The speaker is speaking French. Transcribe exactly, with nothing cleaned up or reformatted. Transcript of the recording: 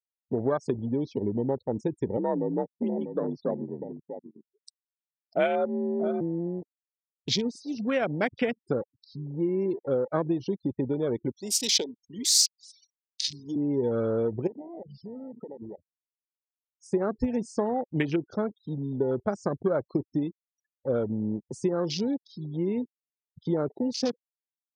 pour voir cette vidéo sur le moment trente-sept. C'est vraiment un moment unique dans l'histoire du jeu. Euh, j'ai aussi joué à Maquette, qui est euh, un des jeux qui était donné avec le PlayStation Plus, qui est euh, vraiment un jeu, comment dire, c'est intéressant, mais je crains qu'il passe un peu à côté. Euh, c'est un jeu qui est qui a un concept